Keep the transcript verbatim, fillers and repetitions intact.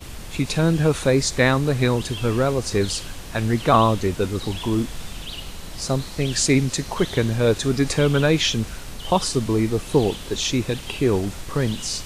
She turned her face down the hill to her relatives and regarded the little group. Something seemed to quicken her to a determination, possibly the thought that she had killed Prince.